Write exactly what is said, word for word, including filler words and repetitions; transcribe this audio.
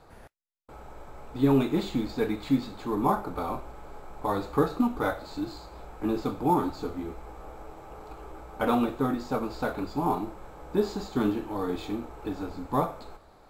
The only issues that he chooses to remark about are his personal practices and his abhorrence of you. At only thirty-seven seconds long, this astringent oration is as abrupt